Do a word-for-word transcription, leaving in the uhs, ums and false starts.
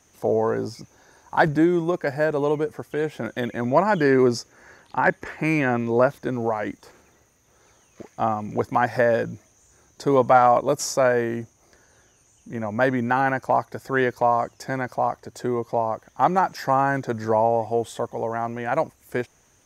for is I do look ahead a little bit for fish, and, and, and what I do is I pan left and right um, with my head to about, let's say, you know, maybe nine o'clock to three o'clock, ten o'clock to two o'clock. I'm not trying to draw a whole circle around me. I don't fish